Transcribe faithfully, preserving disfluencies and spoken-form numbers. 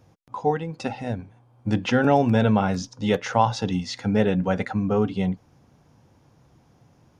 According to him, the journal minimized the atrocities committed by the Cambodian